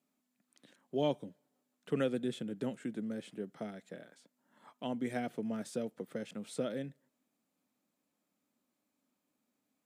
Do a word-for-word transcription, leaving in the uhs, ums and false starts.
Welcome to another edition of Don't Shoot the Messenger podcast. On behalf of myself, Professional Sutton,